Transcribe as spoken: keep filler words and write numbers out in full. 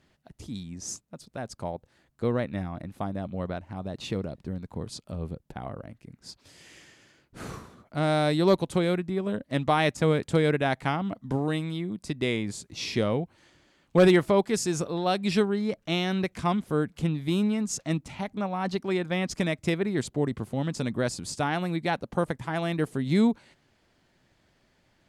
a tease. That's what that's called. Go right now and find out more about how that showed up during the course of Power Rankings. Uh, your local Toyota dealer and buy a Toyota dot com bring you today's show. Whether your focus is luxury and comfort, convenience and technologically advanced connectivity, or sporty performance and aggressive styling, we've got the perfect Highlander for you.